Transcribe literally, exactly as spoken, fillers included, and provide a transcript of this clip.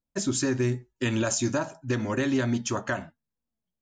Tiene su sede en la ciudad de Morelia, Michoacán.